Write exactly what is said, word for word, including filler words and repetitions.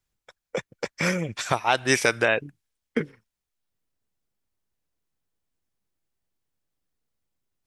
حد يصدقني.